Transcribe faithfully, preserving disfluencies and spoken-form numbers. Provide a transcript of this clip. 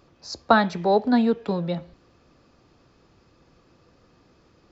спанч боб на ютубе